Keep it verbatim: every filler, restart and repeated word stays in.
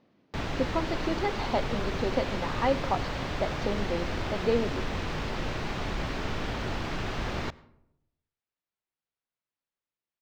The prosecutors had indicated in the High Court that same day that they would be